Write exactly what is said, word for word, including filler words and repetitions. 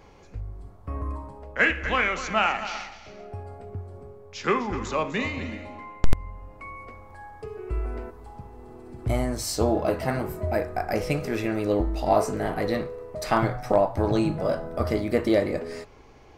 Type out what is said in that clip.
Eight player smash. Choose a me. And so I kind of, I, I think there's going to be a little pause in that. I didn't time it properly, but okay, you get the idea.